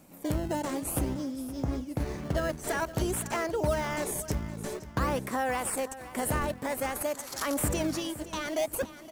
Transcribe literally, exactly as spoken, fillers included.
Thing that I see, north, south, east, and west. I caress it, cause I possess it. I'm stingy, and it's